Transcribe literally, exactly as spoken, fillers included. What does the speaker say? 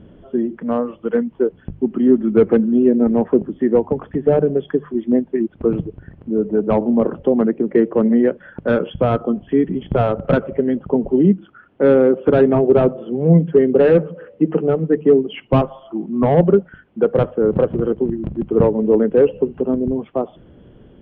e que nós, durante o período da pandemia, não, não foi possível concretizar, mas que, felizmente, e depois de, de, de alguma retoma daquilo que é a economia, uh, está a acontecer e está praticamente concluído. Uh, será inaugurado muito em breve e tornamos aquele espaço nobre da Praça, Praça da República de Pedrógão do Alentejo, tornando num espaço